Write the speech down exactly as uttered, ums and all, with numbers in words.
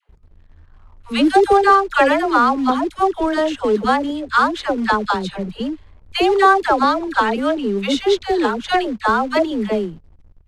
વિગતોના કણમાં મહત્વપૂર્ણ શોધવાની આ ક્ષમતા પાછળથી તેમના તમામ કાર્યોની વિશિષ્ટ લાક્ષણિકતા બની ગઈ.